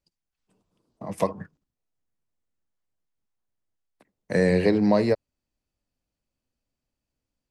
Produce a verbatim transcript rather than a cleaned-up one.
افكر. آه غير الميه.